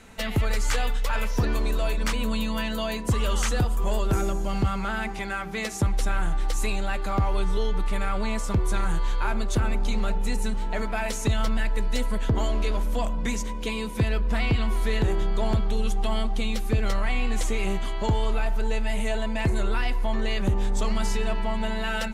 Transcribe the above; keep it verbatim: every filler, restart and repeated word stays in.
And for theyself, how the fuck gon' be loyal to me when you ain't loyal to yourself? Whole lot up on my mind, can I vent sometime? Seem like I always lose, but can I win sometime? I've been trying to keep my distance, everybody say I'm acting different. I don't give a fuck, bitch, can you feel the pain I'm feeling? Going through the storm, can you feel the rain that's hitting? Whole life of living hell, imagine the life I'm living. So much shit up on the line.